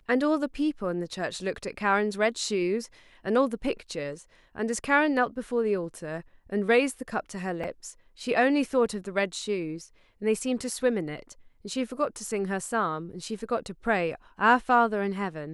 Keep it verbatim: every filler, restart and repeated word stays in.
And all the people in the church looked at Karen's red shoes and all the pictures, and as Karen knelt before the altar and raised the cup to her lips, she only thought of the red shoes, and they seemed to swim in it, and she forgot to sing her psalm, and she forgot to pray, "Our Father in heaven."